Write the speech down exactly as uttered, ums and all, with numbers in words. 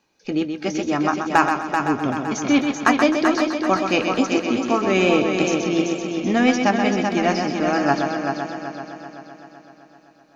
que se llama Back Button Script. Atentos porque este tipo de scripts no están permitidas en todas las